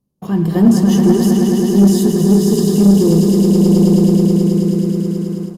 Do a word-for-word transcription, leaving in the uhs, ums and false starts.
auch an Grenzen stößt, die es zu berücksichtigen gilt.